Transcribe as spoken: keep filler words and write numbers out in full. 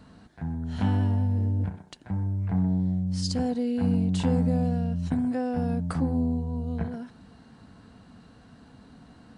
Head steady, trigger finger cool.